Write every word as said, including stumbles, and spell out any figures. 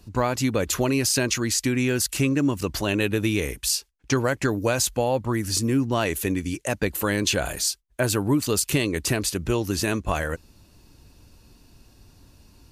Brought to you by twentieth Century Studios' Kingdom of the Planet of the Apes. Director Wes Ball breathes new life into the epic franchise as a ruthless king attempts to build his empire.